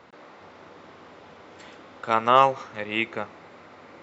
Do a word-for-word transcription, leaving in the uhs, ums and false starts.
канал рика